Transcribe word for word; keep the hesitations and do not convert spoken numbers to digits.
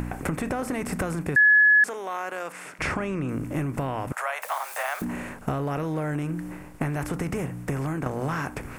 From two thousand eight to two thousand fifteen, there's a lot of training involved, right, on them, a lot of learning, and that's what they did. They learned a lot.